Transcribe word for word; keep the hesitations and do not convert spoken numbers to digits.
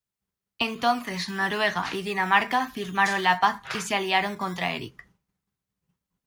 Entonces Noruega y Dinamarca firmaron la paz y se aliaron contra Erik.